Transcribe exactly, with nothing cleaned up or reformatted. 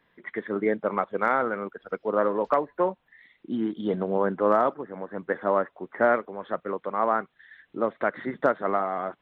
que es el Día Internacional en el que se recuerda el Holocausto, y, y en un momento dado pues hemos empezado a escuchar cómo se apelotonaban los taxistas a las